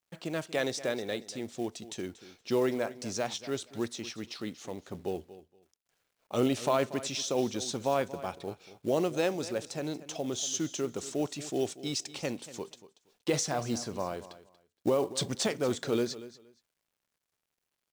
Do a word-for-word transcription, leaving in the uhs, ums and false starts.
Back in Afghanistan in eighteen forty-two, during that disastrous British retreat from Kabul. Only five British soldiers survived the battle. One of them was Lieutenant Thomas Souter of the forty-fourth East Kent Foot. Guess how he survived? Well, to protect those colours,